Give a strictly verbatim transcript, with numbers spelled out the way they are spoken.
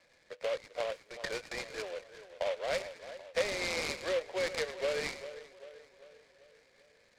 I thought you possibly could be doing. All right? Hey, real quick, everybody.